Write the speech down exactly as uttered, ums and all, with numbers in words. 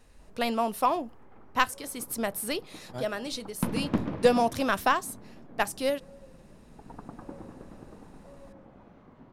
plein de monde font parce que c'est stigmatisé. Ouais. Puis à un moment donné, j'ai décidé de montrer ma face parce que